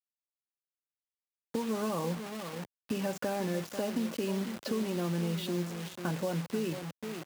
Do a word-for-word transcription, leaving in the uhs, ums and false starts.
Overall, he has garnered seventeen Tony nominations and won three.